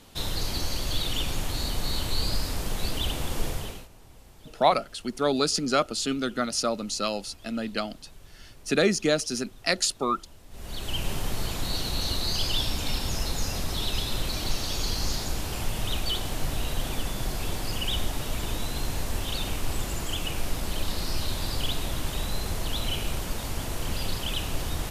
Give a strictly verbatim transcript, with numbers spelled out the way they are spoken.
Products. We throw listings up, assume they're going to sell themselves, and they don't. Today's guest is an expert.